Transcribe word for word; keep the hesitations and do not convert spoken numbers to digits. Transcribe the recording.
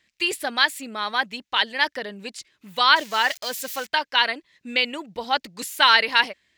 ਦੀ ਸਮਾਂ ਸੀਮਾਵਾਂ ਦੀ ਪਾਲਣਾ ਕਰਨ ਵਿੱਚ ਵਾਰ ਵਾਰ ਅਸਫ਼ਲਤਾ ਕਾਰਨ ਮੈਨੂੰ ਬਹੁਤ ਗੁੱਸਾ ਆ ਰਿਹਾ ਹੈ